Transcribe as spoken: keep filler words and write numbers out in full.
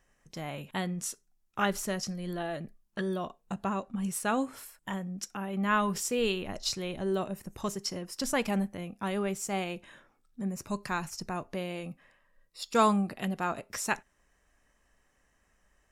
day. And I've certainly learned a lot about myself, and I now see actually a lot of the positives. Just like anything, I always say in this podcast about being strong and about accept